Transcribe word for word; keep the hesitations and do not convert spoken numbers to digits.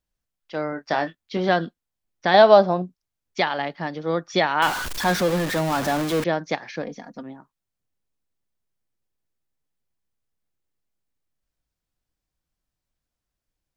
就是咱就像咱要不要从甲来看，就说甲他说的是真话，咱们就这样假设一下，怎么样？